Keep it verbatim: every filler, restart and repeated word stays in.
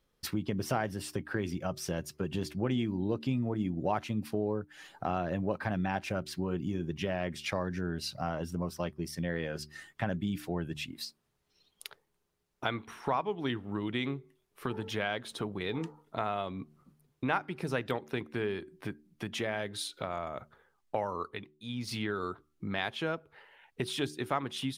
this weekend, besides just the crazy upsets, but just what are you looking, what are you watching for, uh, and what kind of matchups would either the Jags, Chargers uh, as the most likely scenarios kind of be for the Chiefs? I'm probably rooting for the Jags to win, um, not because I don't think the the, the Jags uh, are an easier matchup. It's just if I'm a Chiefs